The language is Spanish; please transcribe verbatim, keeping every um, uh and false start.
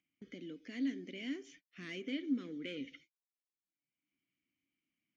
Del local Andreas Haider Maurer.